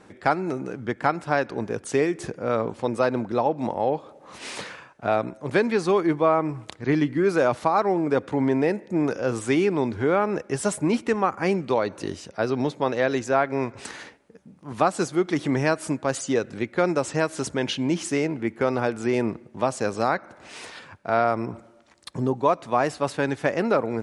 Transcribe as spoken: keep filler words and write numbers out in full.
Bekanntheit und erzählt äh, von seinem Glauben auch. Ähm, und wenn wir so über religiöse Erfahrungen der Prominenten äh, sehen und hören, ist das nicht immer eindeutig. Also muss man ehrlich sagen, was ist wirklich im Herzen passiert? Wir können das Herz des Menschen nicht sehen, wir können halt sehen, was er sagt. Ähm, und nur Gott weiß, was für eine Veränderung